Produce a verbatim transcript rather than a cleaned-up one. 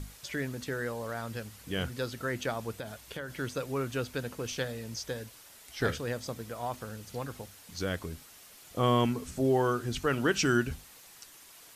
pedestrian material around him. Yeah. He does a great job with that. Characters that would have just been a cliche instead sure. actually have something to offer, and it's wonderful. Exactly. Um, for his friend Richard,